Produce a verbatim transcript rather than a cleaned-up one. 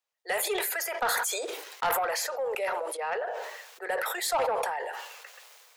La ville faisait partie, avant la Seconde Guerre mondiale, de la Prusse orientale.